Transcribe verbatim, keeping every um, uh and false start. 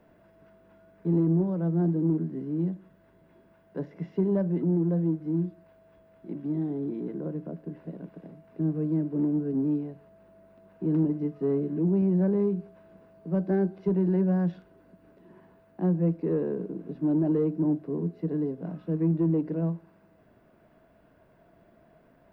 Il est mort avant de nous le dire, parce que s'il nous l'avait dit, eh bien, il n'aurait pas pu le faire après. Quand je voyais un bonhomme venir, il me disait, « Louise, allez, va-t'en tirer les vaches. » Avec, euh, je m'en allais avec mon pot tirer les vaches, avec de lait gras.